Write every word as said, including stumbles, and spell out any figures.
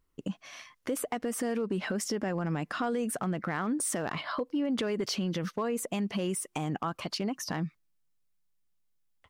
This episode will be hosted by one of my colleagues on the ground, so I hope you enjoy the change of voice and pace, and I'll catch you next time.